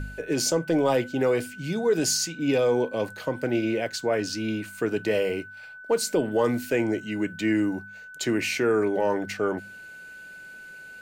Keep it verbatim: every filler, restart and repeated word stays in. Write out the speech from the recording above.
is something like, you know, if you were the C E O of company X Y Z for the day, what's the one thing that you would do to assure long-term